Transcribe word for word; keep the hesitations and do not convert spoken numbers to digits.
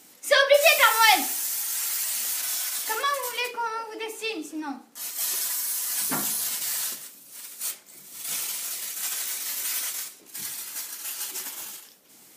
C'est obligé, Cameron. Comment vous voulez qu'on vous dessine sinon?